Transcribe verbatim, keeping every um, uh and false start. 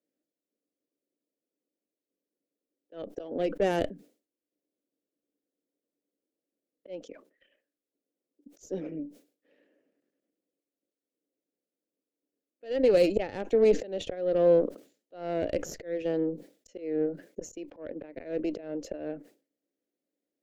Don't, don't like that. Thank you. So, but anyway, yeah, after we finished our little uh, excursion to the seaport and back, I would be down to